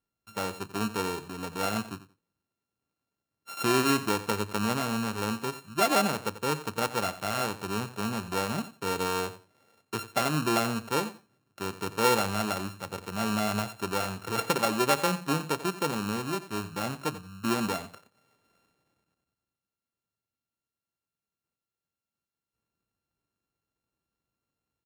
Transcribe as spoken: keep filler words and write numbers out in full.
para su pregunta de, de los de antes. Sí, que hasta se ponían unos lentes. Ya bueno, te puedes tocar por acá o te vienes con unos buenos, pero es tan blanco que te puede dañar la vista porque no hay nada más que blanco. La verdad, llegas a un punto justo en el medio que es blanco, bien blanco.